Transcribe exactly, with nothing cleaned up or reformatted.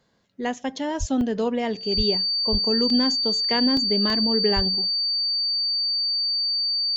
Las fachadas son de doble alquería, con columnas toscanas de mármol blanco.